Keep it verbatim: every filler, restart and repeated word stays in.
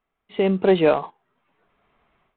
Sempre jo.